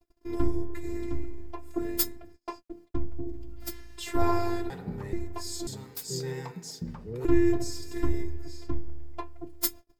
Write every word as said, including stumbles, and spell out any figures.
Low key face. Try to make some sense, but it stinks.